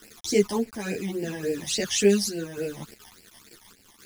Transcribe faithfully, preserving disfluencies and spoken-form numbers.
qui est donc une chercheuse